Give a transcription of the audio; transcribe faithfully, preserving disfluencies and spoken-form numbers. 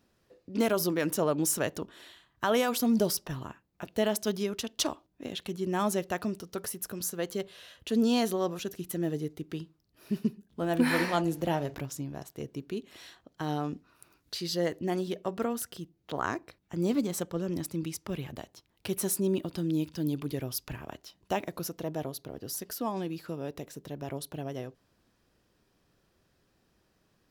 nerozumiem celému svetu. Ale ja už som dospelá. A teraz to dievča čo? Vieš, keď je naozaj v takomto toxickom svete, čo nie je zle, lebo všetky chceme vedieť tipy. Len aby boli hlavne zdravé, prosím vás, tie tipy. Um, čiže na nich je obrovský tlak a nevedia sa podľa mňa s tým vysporiadať, keď sa s nimi o tom niekto nebude rozprávať. Tak, ako sa treba rozprávať o sexuálnej výchove, tak sa treba rozprávať aj o